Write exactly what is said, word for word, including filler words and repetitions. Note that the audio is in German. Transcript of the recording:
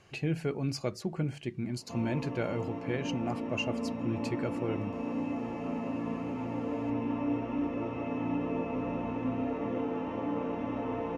Mit Hilfe unserer zukünftigen Instrumente der europäischen Nachbarschaftspolitik erfolgen.